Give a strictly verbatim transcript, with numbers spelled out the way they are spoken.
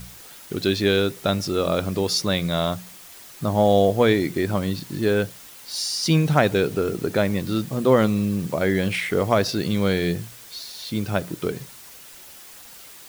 有这些单词啊，很多 slang 啊，然后会给他们一些心态的的的概念，就是很多人把语言学坏是因为心态不对。